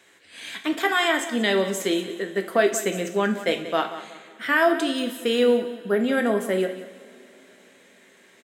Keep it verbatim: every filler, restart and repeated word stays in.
And can I ask, you know, obviously the quotes thing is one thing, but how do you feel when you're an author, you're